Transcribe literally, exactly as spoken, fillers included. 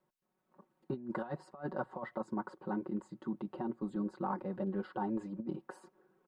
In Greifswald erforscht das Max-Planck-Institut die Kernfusionslage Wendelstein sieben X.